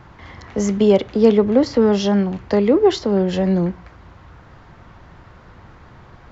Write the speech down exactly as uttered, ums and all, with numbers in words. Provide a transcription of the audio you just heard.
сбер я люблю свою жену ты любишь свою жену